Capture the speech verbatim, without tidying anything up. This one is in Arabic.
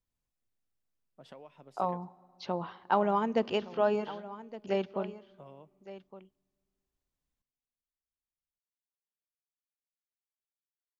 اشوحها بس كده. اه شوح، او لو عندك اير فراير زي الفل. اه زي الفل.